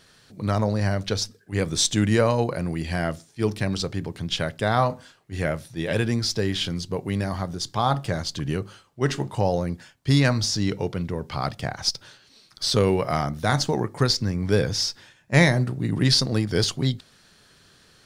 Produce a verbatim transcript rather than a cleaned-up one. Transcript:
We not only have just, we have the studio and we have field cameras that people can check out. We have the editing stations, but we now have this podcast studio, which we're calling P M C Open Door Podcast. So uh, that's what we're christening this. And we recently, this week,